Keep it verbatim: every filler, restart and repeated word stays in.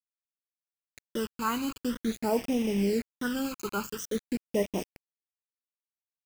Der Kleine trug die schaukelnde Milchkanne, so dass es richtig kleckerte.